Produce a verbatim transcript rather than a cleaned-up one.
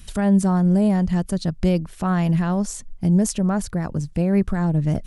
Friends on Land had such a big, fine house, and Mister Muskrat was very proud of it.